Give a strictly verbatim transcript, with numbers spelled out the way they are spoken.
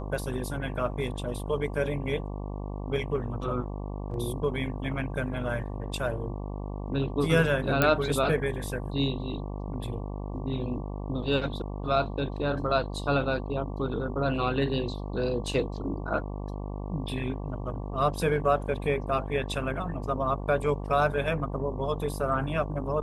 आपका सजेशन है काफ़ी अच्छा, इसको भी करेंगे बिल्कुल। मतलब इसको भी इम्प्लीमेंट करने लायक है, अच्छा है, बिल्कुल किया बिल्कुल जाएगा यार बिल्कुल, आपसे इस पे बात। भी रिसर्च। जी जी जी। जी। मुझे आपसे बात करके यार बड़ा अच्छा लगा कि आपको जो है बड़ा नॉलेज है इस अ, क्षेत्र में यार। जी मतलब आपसे भी बात करके काफ़ी अच्छा लगा। मतलब आपका जो कार्य है मतलब वो बहुत ही सराहनीय, आपने बहुत